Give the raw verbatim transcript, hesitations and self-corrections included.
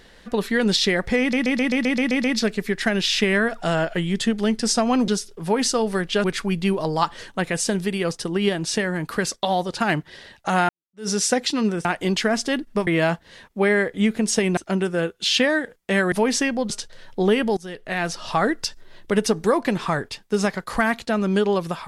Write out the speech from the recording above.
If you're in the share page, like if you're trying to share a, a YouTube link to someone, just voiceover, just, which we do a lot. Like I send videos to Leah and Sarah and Chris all the time. Uh, there's a section under the not interested, but yeah, where you can say under the share area, VoiceAble just labels it as heart, but it's a broken heart. There's like a crack down the middle of the heart.